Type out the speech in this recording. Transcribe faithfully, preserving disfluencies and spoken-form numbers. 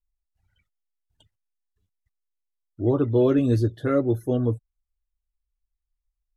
Waterboarding is a terrible form of